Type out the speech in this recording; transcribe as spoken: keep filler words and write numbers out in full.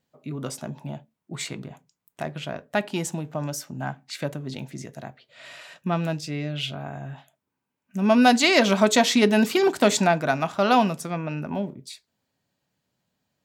i udostępnię u siebie. Także taki jest mój pomysł na Światowy Dzień Fizjoterapii. Mam nadzieję, że... No mam nadzieję, że chociaż jeden film ktoś nagra. No hello, no co wam będę mówić.